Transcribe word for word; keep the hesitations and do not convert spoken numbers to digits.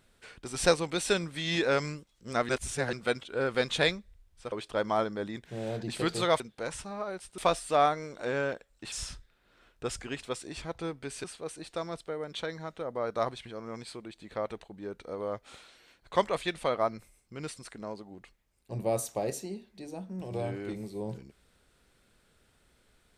Das ist ja so ein bisschen wie, ähm, na, wie letztes Jahr in Wen, äh, Wencheng. Das habe ich dreimal in Berlin. Ja, die Ich würde Kette. sogar besser als das fast sagen, äh, ich, das Gericht, was ich hatte, bis jetzt, was ich damals bei Wencheng hatte, aber da habe ich mich auch noch nicht so durch die Karte probiert. Aber kommt auf jeden Fall ran. Mindestens genauso gut. Und war es spicy, die Sachen? Oder Nö, ging so? nö,